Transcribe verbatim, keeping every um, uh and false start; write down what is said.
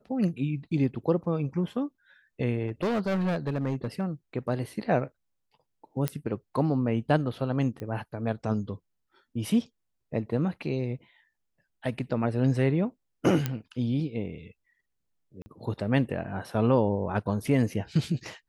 y, y de tu cuerpo incluso, eh, todo a través de la, de la meditación, que pareciera, como decir, pero ¿cómo meditando solamente vas a cambiar tanto? Y sí, el tema es que hay que tomárselo en serio y eh, justamente a- hacerlo a conciencia.